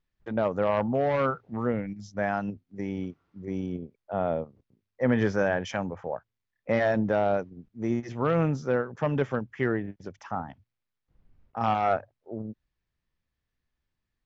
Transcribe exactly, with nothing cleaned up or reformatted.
to know there are more runes than the the uh, images that I had shown before. And uh, these runes, they're from different periods of time. Uh,